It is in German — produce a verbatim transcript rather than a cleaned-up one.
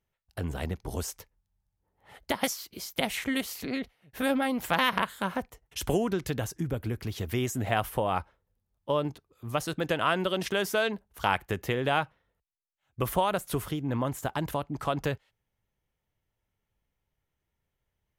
an seine Brust. »Das ist der Schlüssel für mein Fahrrad«, sprudelte das überglückliche Wesen hervor. »Und was ist mit den anderen Schlüsseln?« fragte Tilda. Bevor das zufriedene Monster antworten konnte,